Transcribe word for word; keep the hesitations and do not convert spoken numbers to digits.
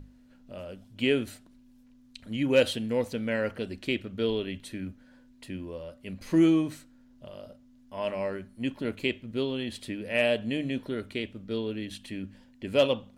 uh, give U S and North America the capability to to uh, improve uh, on our nuclear capabilities, to add new nuclear capabilities, to develop